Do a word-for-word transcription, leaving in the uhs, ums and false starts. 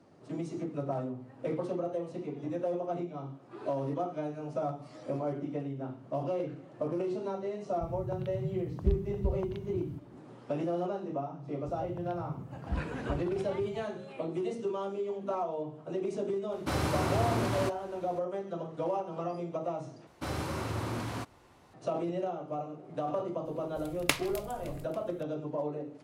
Sumisikip na tayo. Eh, pag sobra tayong sikip, hindi tayo makahinga. O, di ba? Gaya ng sa M R T kanina. Okay. Population natin sa more than ten years, fifteen to eighty-three. Kalinaw naman, di ba? Sige, basahin nyo na lang. Ano ibig sabihin yan? Pag bilis dumami yung tao, ano ibig sabihin nun? Panahon na kailangan ng government na maggawa ng maraming batas. Sabi nila, parang dapat ipatupad na lang yun. Kulang nga eh. Dapat dagdagan mo pa ulit.